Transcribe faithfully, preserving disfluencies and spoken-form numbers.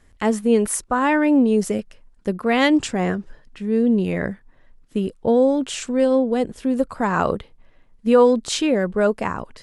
As the inspiring music, the grand tramp, drew near, the old shrill went through the crowd, the old cheer broke out.